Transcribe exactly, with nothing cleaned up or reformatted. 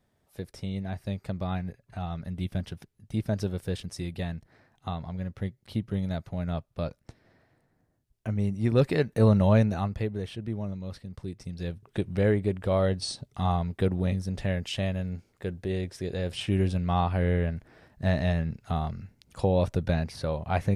fifteen, I think, combined um, in defensive defensive efficiency. Again, um, I'm going to pre- keep bringing that point up. But, I mean, you look at Illinois, and on paper they should be one of the most complete teams. They have good, very good guards, um, good wings in Terrence Shannon, good bigs. They have shooters in Maher and, and, and um, Cole off the bench. So I think